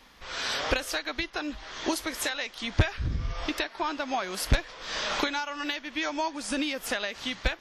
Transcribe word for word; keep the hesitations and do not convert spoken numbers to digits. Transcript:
Pre svega bitan uspeh cele ekipe i tek onda moj uspeh, koji naravno ne bi bio moguć da nije cele ekipe.